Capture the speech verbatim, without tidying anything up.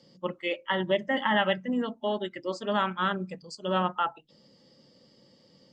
porque al, verte, al haber tenido todo y que todo se lo daba mami, que todo se lo daba papi,